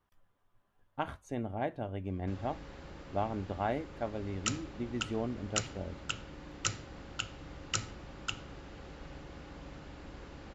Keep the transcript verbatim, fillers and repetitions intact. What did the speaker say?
Achtzehn Reiter-Regimenter waren drei Kavalleriedivisionen unterstellt.